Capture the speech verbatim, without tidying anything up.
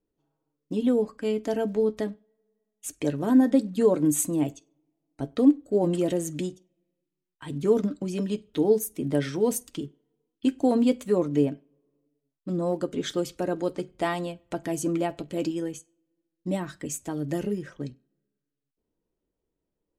Нелегкая эта работа. Сперва надо дерн снять, потом комья разбить. А дерн у земли толстый да жесткий, и комья твердые. Много пришлось поработать Тане, пока земля покорилась. Мягкой стала да рыхлой.